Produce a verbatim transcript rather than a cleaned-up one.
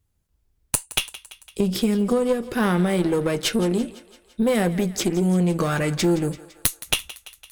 I kin godi apar ma i lobo Acholi me abic kilwongo ni got Ajolo.